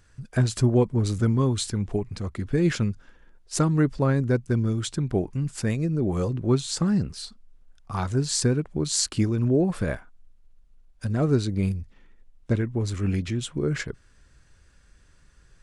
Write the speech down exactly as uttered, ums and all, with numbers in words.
As to what was the most important occupation, some replied that the most important thing in the world was science. Others said it was skill in warfare, and others again that it was religious worship.